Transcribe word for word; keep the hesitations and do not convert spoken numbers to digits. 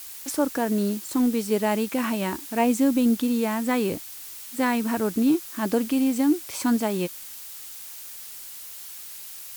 सरकारनि संबिजिरारि गाहाया रायजो बेंगिरिया जायो, जाय भारतनि हादोरगिरिजों थिसनजायो।